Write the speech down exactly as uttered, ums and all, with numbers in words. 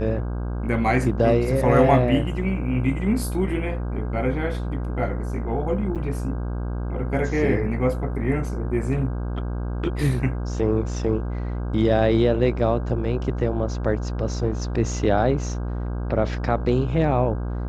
É. Ainda mais E que daí você falou, é uma é. big de um, um big de um estúdio, né? E o cara já acha que, tipo, cara, vai ser igual ao Hollywood, assim. Agora o cara quer Sim, negócio pra criança, né? Desenho. sim, sim. E aí é legal também que tem umas participações especiais pra ficar bem real.